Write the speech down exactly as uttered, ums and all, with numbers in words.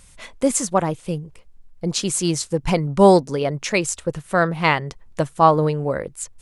This is what I think." And she seized the pen boldly and traced with a firm hand the following words: